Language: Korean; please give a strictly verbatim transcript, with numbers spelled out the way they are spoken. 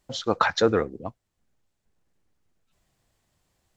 수가 가짜더라고요.